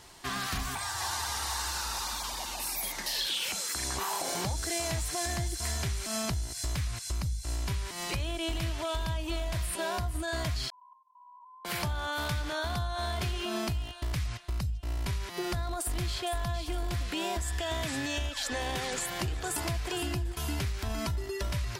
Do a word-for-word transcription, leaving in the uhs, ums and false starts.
Мокрый асфальт переливается в ночь. Фонари нам освещают бесконечность. Ты посмотри,